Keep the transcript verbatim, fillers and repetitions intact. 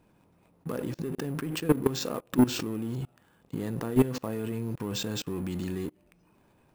But if the temperature goes up too slowly, the entire firing process will be delayed.